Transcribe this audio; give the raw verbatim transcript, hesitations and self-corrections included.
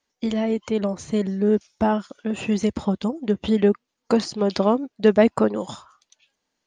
Il a été lancé le par une fusée Proton depuis le cosmodrome de Baïkonour.